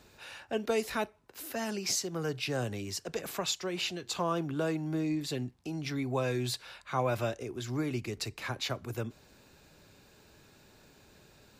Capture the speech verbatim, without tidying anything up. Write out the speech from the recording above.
And both had fairly similar journeys, a bit of frustration at time, loan moves and injury woes. However, it was really good to catch up with them.